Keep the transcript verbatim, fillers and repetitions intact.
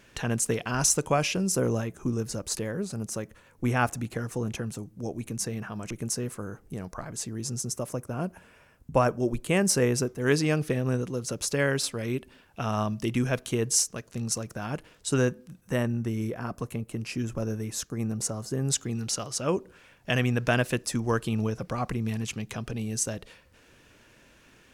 tenants, they ask the questions. They're like, who lives upstairs? And it's like, we have to be careful in terms of what we can say and how much we can say for, you know, privacy reasons and stuff like that. But what we can say is that there is a young family that lives upstairs, right? Um, they do have kids, like things like that, so that then the applicant can choose whether they screen themselves in, screen themselves out. And I mean, the benefit to working with a property management company is that